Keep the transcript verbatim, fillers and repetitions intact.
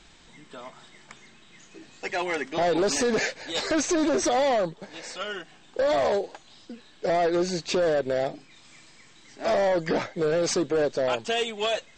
You don't. I think I wear the gloves. All right, let's see, the, yeah. let's see this arm. Yes, sir. Oh. All right, this is Chad now. Oh, God. Now, let's see Brett's arm. I'll tell you what.